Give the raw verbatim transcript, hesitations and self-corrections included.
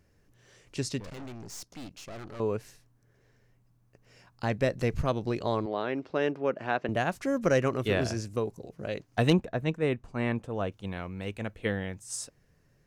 just attending wow. the speech. I don't know if... I bet they probably online planned what happened after, but I don't know if yeah. it was as vocal, right? I think I think they had planned to, like, you know, make an appearance